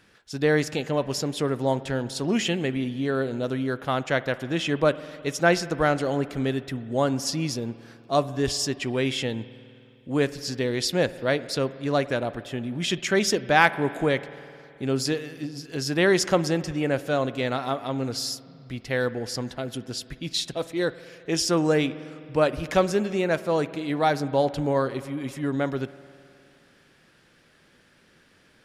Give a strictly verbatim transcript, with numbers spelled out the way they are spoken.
Za'Darius can't come up with some sort of long-term solution, maybe a year, another year contract after this year, but it's nice that the Browns are only committed to one season of this situation with Za'Darius Smith, right? So you like that opportunity. We should trace it back real quick. You know, Z- Za'Darius comes into the N F L, and again, I, I'm going to be terrible sometimes with the speech stuff here. It's so late, but he comes into the N F L. He, he arrives in Baltimore. If you if you remember the